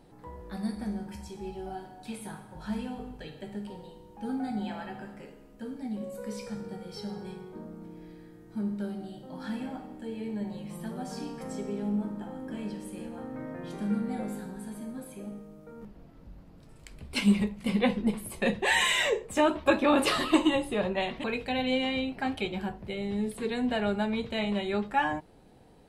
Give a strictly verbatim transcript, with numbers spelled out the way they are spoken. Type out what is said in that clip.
あなたの唇は今朝おはようと言った時にどんなに柔らかく、どんなに美しかったでしょうね。本当におはようというのにふさわしい唇を持った若い女性は人の目を覚まさせますよって言ってるんですちょっと気持ち悪いですよね。これから恋愛関係に発展するんだろうなみたいな予感。